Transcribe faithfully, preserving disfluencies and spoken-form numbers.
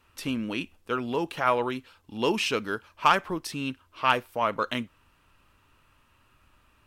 tame weight. They're low calorie, low sugar, high protein, high fiber, and